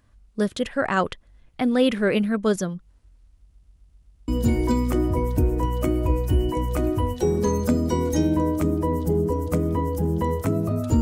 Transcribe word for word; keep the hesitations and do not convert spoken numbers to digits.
lifted her out, and laid her in her bosom.